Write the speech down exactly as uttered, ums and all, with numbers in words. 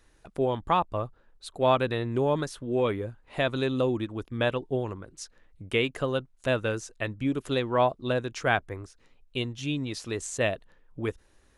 form proper squatted an enormous warrior, heavily loaded with metal ornaments, gay-colored feathers, and beautifully wrought leather trappings, ingeniously set with